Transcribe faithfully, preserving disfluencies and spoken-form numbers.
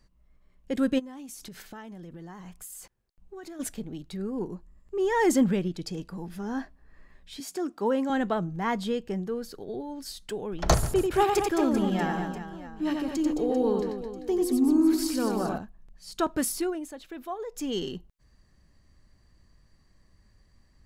It would be nice to finally relax. What else can we do? Mia isn't ready to take over. She's still going on about magic and those old stories. Be practical, Mia. You are getting old. Things move slower. Stop pursuing such frivolity.